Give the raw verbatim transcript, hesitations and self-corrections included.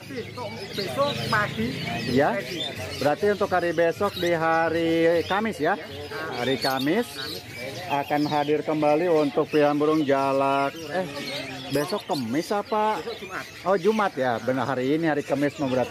Besok pagi. Ya. Berarti untuk hari besok di hari Kamis ya. Hari Kamis akan hadir kembali untuk pilihan burung jalak. Eh, besok Kamis apa? Oh, Jumat ya. Benar, hari ini hari Kamis berarti.